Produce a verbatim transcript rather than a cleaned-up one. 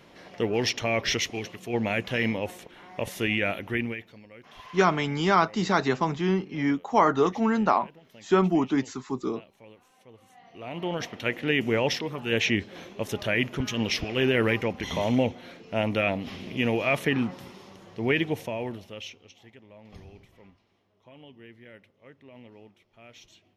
there was talks, I suppose, before my time of of the uh, Greenway coming out. 亚美尼亚地下解放军与库尔德工人党宣布对此负责。Landowners particularly, we also have the issue of the tide comes in the Swilly there right up to Cornwall, and um, you know I feel the way to go forward with this is to take it along the road from Cornwall Graveyard out along the road past